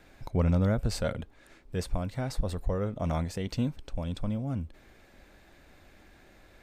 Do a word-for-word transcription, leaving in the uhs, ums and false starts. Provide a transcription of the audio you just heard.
What another episode. This podcast was recorded on August eighteenth, twenty twenty-one.